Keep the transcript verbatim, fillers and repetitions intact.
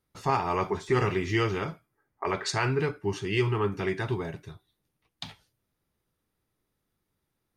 Pel que fa a la qüestió religiosa, Alexandre posseïa una mentalitat oberta.